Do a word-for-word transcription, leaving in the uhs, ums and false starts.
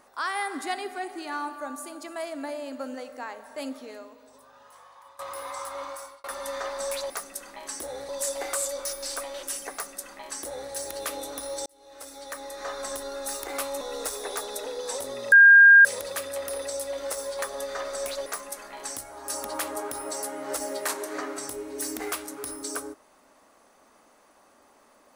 I am Jennifer Thiam from Singjamay May Bumlaikai. Thank you.